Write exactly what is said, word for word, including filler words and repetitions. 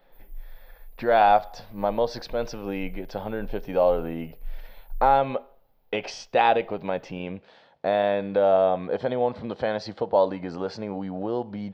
draft, my most expensive league. It's a one hundred fifty dollars league. I'm ecstatic with my team. And um, if anyone from the Fantasy Football League is listening, we will be